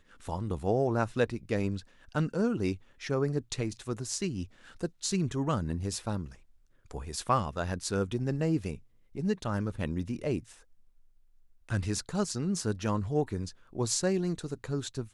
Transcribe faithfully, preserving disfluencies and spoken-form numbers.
fond of all athletic games, and early showing a taste for the sea that seemed to run in his family, for his father had served in the Navy in the time of Henry the Eighth, and his cousin, Sir John Hawkins, was sailing to the coast of